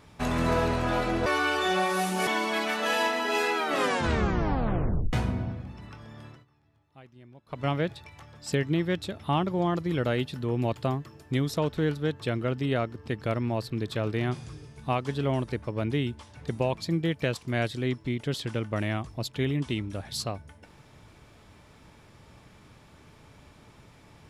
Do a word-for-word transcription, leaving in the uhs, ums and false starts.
ਅੱਜ ਦੀਆਂ ਮੁੱਖ ਖਬਰਾਂ ਵਿੱਚ ਸਿਡਨੀ ਵਿੱਚ ਆਂਢ ਗੁਆਂਢ ਦੀ ਲੜਾਈ 'ਚ ਦੋ ਮੌਤਾਂ, ਨਿਊ ਸਾਊਥ ਵੇਲਜ਼ ਵਿੱਚ ਜੰਗਲ ਦੀ ਅੱਗ ਤੇ ਗਰਮ ਮੌਸਮ ਦੇ ਚੱਲਦਿਆਂ ਅੱਗ ਜਲਾਉਣ ਤੇ ਪਾਬੰਦੀ ਤੇ ਬਾਕਸਿੰਗ ਡੇ ਟੈਸਟ ਮੈਚ ਲਈ ਪੀਟਰ ਸਿਡਲ ਬਣਿਆ ਆਸਟ੍ਰੇਲੀਅਨ ਟੀਮ ਦਾ ਹਿੱਸਾ।